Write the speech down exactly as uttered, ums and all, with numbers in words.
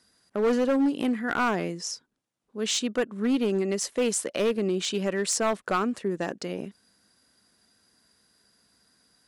Or was it only in her eyes? Was she but reading in his face the agony she had herself gone through that day?